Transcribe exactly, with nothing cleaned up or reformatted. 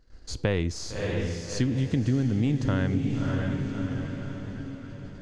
space. See what you can do in the meantime.